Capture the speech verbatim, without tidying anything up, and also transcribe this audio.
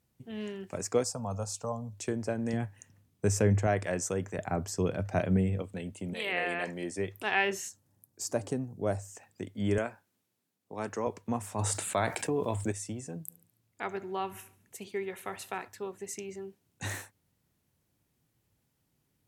Mm. But it's got some other strong tunes in there. The soundtrack is like the absolute epitome of nineteen ninety-nine yeah, in music. It is. Sticking with the era, will I drop my first facto of the season? I would love to hear your first facto of the season.